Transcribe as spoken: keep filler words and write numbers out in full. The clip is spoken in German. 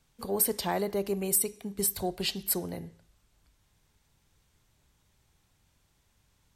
große Teile der gemäßigten bis tropischen Zonen.